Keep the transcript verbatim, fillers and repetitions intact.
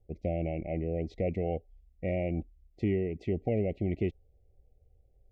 it done on, on your own schedule. And to your to your point about communication,